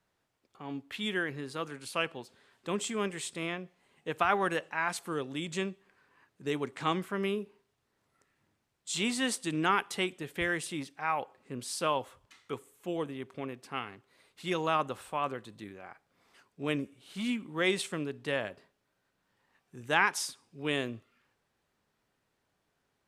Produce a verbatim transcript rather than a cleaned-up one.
um, Peter and his other disciples, don't you understand? If I were to ask for a legion, they would come for me. Jesus did not take the Pharisees out himself before the appointed time. He allowed the Father to do that. When he raised from the dead, that's when